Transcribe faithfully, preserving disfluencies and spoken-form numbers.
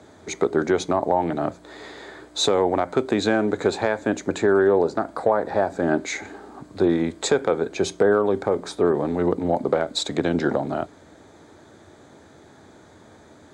but they're just not long enough. So when I put these in, because half inch material is not quite half inch, the tip of it just barely pokes through, and we wouldn't want the bats to get injured on that.